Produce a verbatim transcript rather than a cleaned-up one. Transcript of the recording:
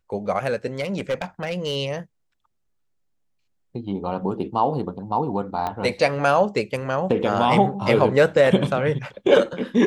cuộc gọi hay là tin nhắn gì phải bắt máy nghe á. Cái gì gọi là bữa tiệc máu thì mình ăn máu thì quên bà rồi. Tiệc trăng máu, tiệc trăng máu. Tiệc trăng à, máu. em, em ừ. không nhớ tên, sorry.